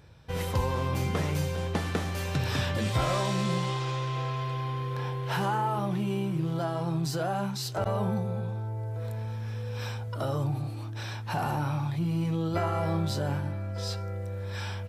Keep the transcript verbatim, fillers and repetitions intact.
for me. And oh, how he loves us, oh, oh, how he loves us.